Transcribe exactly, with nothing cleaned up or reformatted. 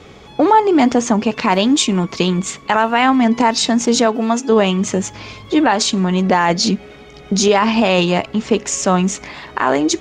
Uma alimentação que é carente em nutrientes, ela vai aumentar chances de algumas doenças de baixa imunidade, diarreia, infecções, além de